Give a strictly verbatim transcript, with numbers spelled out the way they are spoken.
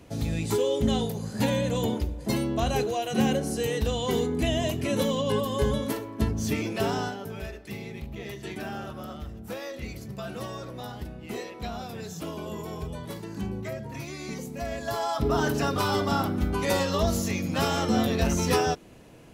Y hizo un agujero para guardarse lo que quedó. Sin advertir que llegaba Félix Palorma y el Cabezón. Qué triste la Pachamama quedó sin nada, gracias.